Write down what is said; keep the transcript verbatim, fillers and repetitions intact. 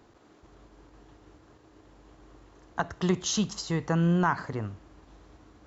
отключить все это нахрен